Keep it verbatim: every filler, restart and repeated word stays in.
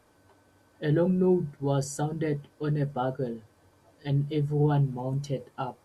A long note was sounded on a bugle, and everyone mounted up.